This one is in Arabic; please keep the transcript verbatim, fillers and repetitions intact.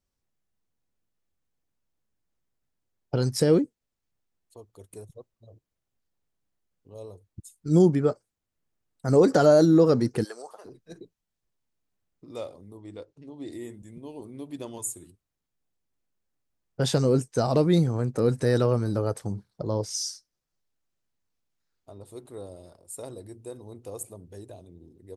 فرنساوي. فكر كده، فكر. غلط. نوبي بقى. انا قلت على الاقل لغة بيتكلموها. لا النوبي، لا النوبي ايه دي، النو- النوبي ده مصري. باشا انا قلت عربي وانت قلت هي لغة من لغتهم، خلاص. على فكرة سهلة جدا، وانت اصلا بعيد عن الإجابة